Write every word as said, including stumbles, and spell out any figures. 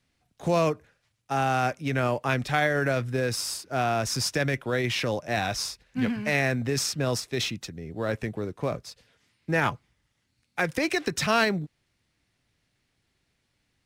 quote, uh, you know, I'm tired of this uh, systemic racial S, mm-hmm. and this smells fishy to me, where I think were the quotes. Now, I think at the time,